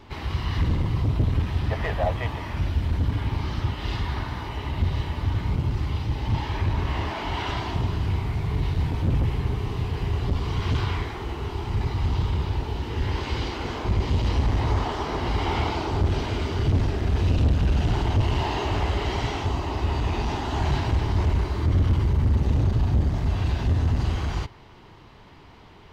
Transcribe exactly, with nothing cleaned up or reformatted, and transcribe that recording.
Defesa, gente.